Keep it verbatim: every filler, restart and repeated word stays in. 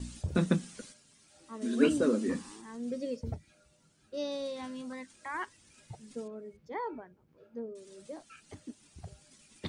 আমি বেঁচে গেছি। এ আমি এবার একটা দরজা বানাবো। দরজা